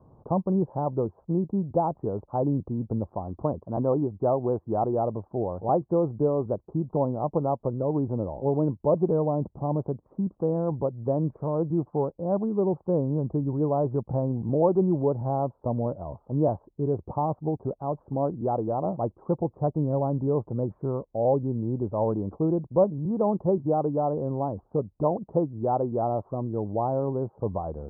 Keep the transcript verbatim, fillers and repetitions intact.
Companies have those sneaky gotchas hiding deep in the fine print. And I know you've dealt with yada yada before, like those bills that keep going up and up for no reason at all. Or when budget airlines promise a cheap fare but then charge you for every little thing until you realize you're paying more than you would have somewhere else. And yes, it is possible to outsmart yada yada, like triple checking airline deals to make sure all you need is already included. But you don't take yada yada in life, so don't take yada yada from your wireless provider.